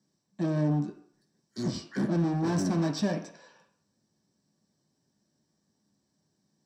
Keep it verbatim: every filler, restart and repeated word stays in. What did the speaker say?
And I mean, last time I checked,